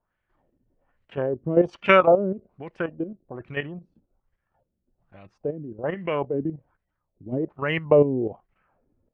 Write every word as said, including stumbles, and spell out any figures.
Carey Price cut. All right, we'll take that for the Canadians. Outstanding. Rainbow, baby. White rainbow.